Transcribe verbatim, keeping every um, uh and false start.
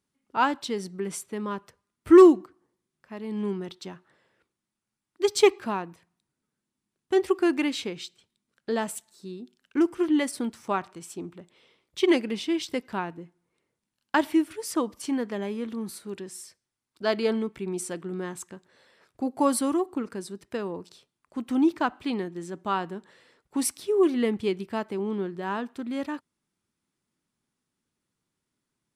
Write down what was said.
acest blestemat plug care nu mergea. De ce cad? Pentru că greșești. La schi, lucrurile sunt foarte simple. Cine greșește, cade. Ar fi vrut să obțină de la el un surâs, dar el nu primi să glumească. Cu cozorocul căzut pe ochi, cu tunica plină de zăpadă, cu schiurile împiedicate unul de altul, era